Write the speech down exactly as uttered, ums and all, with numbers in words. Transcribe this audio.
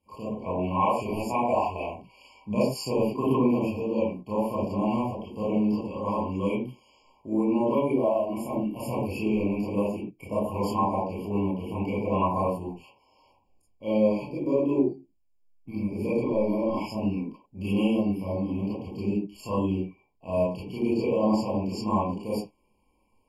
خط او معرفش هي صعبة احلى، بس في كتب انت مش هتقدر توفر ثمنها فبتضطر ان انت تقراها اونلاين، والموضوع بيبقى مثلا اسهل بكتير لان انت دلوقتي كتاب خلاص معاك على التليفون والتليفون كده كده معاك على طول. حتى برضه ازاي تبقى بني احسن دينيا، فاهم ان انت بتبتدي تصلي، بتبتدي تقرا مثلا تسمع بودكاست